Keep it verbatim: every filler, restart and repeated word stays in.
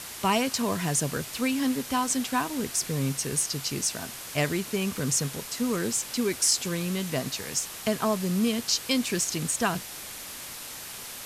Viator has over three hundred thousand travel experiences to choose from. Everything from simple tours to extreme adventures and all the niche, interesting stuff